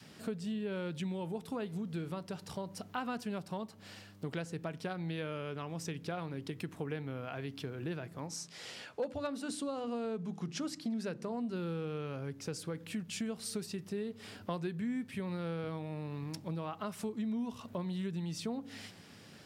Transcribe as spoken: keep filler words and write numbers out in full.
Mercredi euh, du mois, on vous retrouve avec vous de vingt heures trente à vingt et une heures trente. Donc là, c'est pas le cas, mais euh, normalement, c'est le cas. On a eu quelques problèmes euh, avec euh, les vacances. Au programme ce soir, euh, beaucoup de choses qui nous attendent, euh, que ça soit culture, société en début, puis on, euh, on, on aura info, humour en milieu d'émission.